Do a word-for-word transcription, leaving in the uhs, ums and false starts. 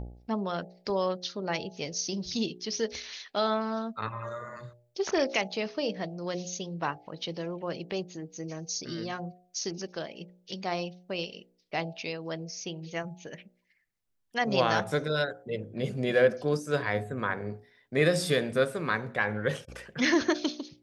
那么多出来一点心意，就是呃，啊，就是感觉会很温馨吧。我觉得如果一辈子只能吃一嗯，样，吃这个应应该会感觉温馨这样子。那你哇，呢？这个你你你的故事还是蛮，你的选择是蛮感人的。